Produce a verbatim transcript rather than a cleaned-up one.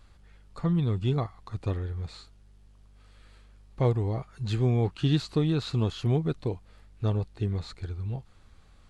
神の義が語られます。パウロは自分をキリストイエスのしもべと名乗っていますけれども、